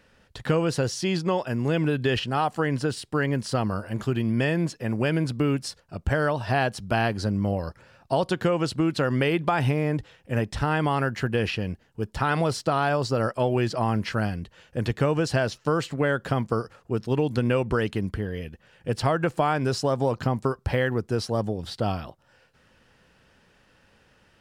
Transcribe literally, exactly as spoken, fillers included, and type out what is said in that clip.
Tecovas has seasonal and limited edition offerings this spring and summer, including men's and women's boots, apparel, hats, bags, and more. All Tecovas boots are made by hand in a time-honored tradition with timeless styles that are always on trend. And Tecovas has first wear comfort with little to no break-in period. It's hard to find this level of comfort paired with this level of style.